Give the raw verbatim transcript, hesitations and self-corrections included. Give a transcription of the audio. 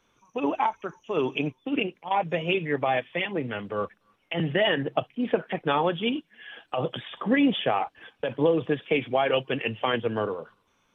clue after clue, including odd behavior by a family member, and then a piece of technology, a, a screenshot that blows this case wide open and finds a murderer.